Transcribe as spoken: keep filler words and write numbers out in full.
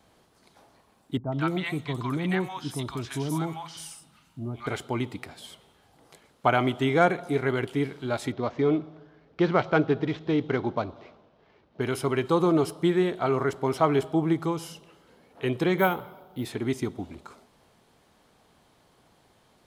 Y también que coordinemos y consensuemos nuestras políticas para mitigar y revertir la situación, que es bastante triste y preocupante, pero sobre todo nos pide a los responsables públicos entrega y servicio público.